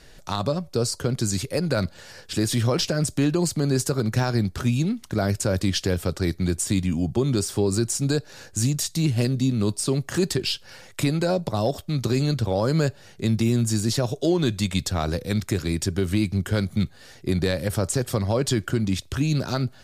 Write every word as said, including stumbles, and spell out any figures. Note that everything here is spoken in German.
Aber das könnte sich ändern. Schleswig-Holsteins Bildungsministerin Karin Prien, gleichzeitig stellvertretende C D U-Bundesvorsitzende, sieht die Handynutzung kritisch. Kinder brauchten dringend Räume, in denen sie sich auch ohne digitale Endgeräte bewegen könnten. In der F A Z von heute kündigt Prien an,